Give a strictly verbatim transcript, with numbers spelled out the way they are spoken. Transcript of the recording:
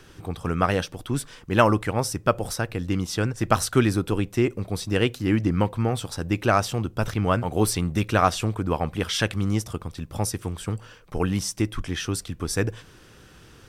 contre le mariage pour tous, mais là en l'occurrence c'est pas pour ça qu'elle démissionne, c'est parce que les autorités ont considéré qu'il y a eu des manquements sur sa déclaration de patrimoine. En gros c'est une déclaration que doit remplir chaque ministre quand il prend ses fonctions pour lister toutes les choses qu'il possède.